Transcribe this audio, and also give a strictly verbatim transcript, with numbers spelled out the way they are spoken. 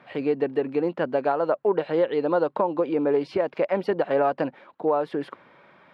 xigay dardargelinta dagaalada u dhaxeeya ciidamada Congo iyo Maleeshiyaadka M saddex iyo labaatan kuwaas oo